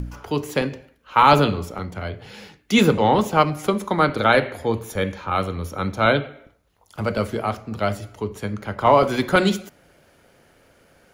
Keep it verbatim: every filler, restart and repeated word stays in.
Prozent Haselnussanteil. Diese Bons haben fünf Komma drei Prozent Haselnussanteil, aber dafür achtunddreißig Prozent Kakao. Also Sie können nicht